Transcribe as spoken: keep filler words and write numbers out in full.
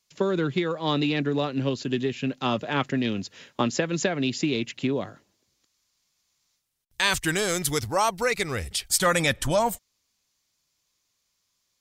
further here on the Andrew Lawton-hosted edition of Afternoons on seven seventy C H Q R. Afternoons with Rob Breckenridge, starting at twelve.